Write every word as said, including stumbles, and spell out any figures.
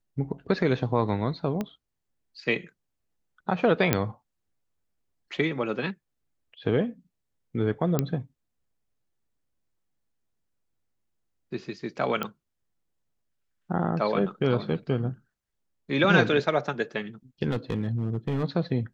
¿Puede ser que lo hayas jugado con Gonza vos? Sí, Ah, yo lo tengo. sí, vos lo tenés. ¿Se ve? ¿Desde cuándo? No sé. Sí, sí, sí, está bueno. Ah, Está se ve bueno, está piola, se ve bueno. piola. Y lo van a ¿Quién lo, actualizar bastante este año. quién lo tiene? ¿No lo tiene Gonza? Sí.